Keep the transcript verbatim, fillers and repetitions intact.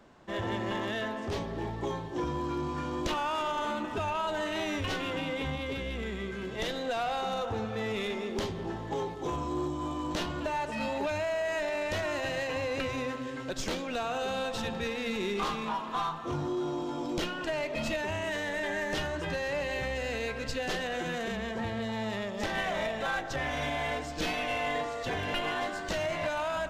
A true love should be. Take a chance, take a chance. Take a chance, chance, chance. Take a